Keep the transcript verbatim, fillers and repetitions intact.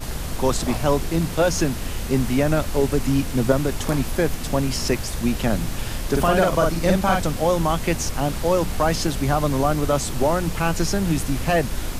of course, to be held in person in Vienna over the November twenty-fifth, twenty-sixth weekend. To find out about the impact on oil markets and oil prices, we have on the line with us Warren Patterson, who's the head